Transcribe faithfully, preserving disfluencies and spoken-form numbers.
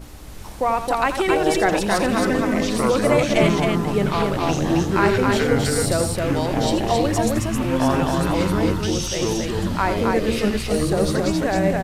crop top. I can't even describe it. You just look at it and, and be an awe with it. I think she was so, so cool. She always has the coolest, always wearing the coolest thing. I think this one is so, so good.